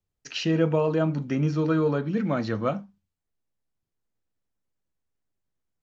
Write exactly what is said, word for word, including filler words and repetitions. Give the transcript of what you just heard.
Eskişehir'e bağlayan bu deniz olayı olabilir mi acaba?